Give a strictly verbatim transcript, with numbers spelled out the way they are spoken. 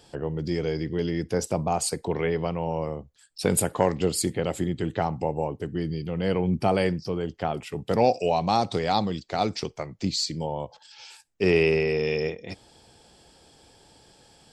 come dire, di quelli testa bassa e correvano senza accorgersi che era finito il campo a volte, quindi non ero un talento del calcio, però ho amato e amo il calcio tantissimo e